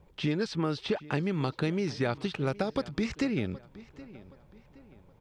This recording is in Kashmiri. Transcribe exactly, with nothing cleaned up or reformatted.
چینس منٛز چھ امہ مقٲمی ضیافتٕچ لطافت بہترین۔